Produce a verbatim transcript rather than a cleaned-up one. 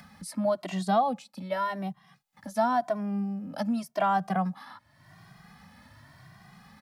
смотришь за учителями, за там, администратором.